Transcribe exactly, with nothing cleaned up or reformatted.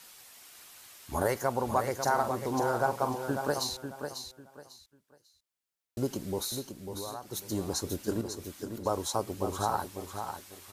Mereka berbagai Mereka cara untuk mengagalkan pilpres. Sedikit bos, sedikit bos. dua ratus tujuh belas satu triliun baru satu perusahaan.